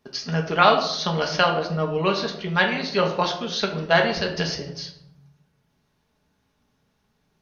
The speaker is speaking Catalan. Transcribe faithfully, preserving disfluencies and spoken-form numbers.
Els naturals són les selves nebuloses primàries i els boscos secundaris adjacents.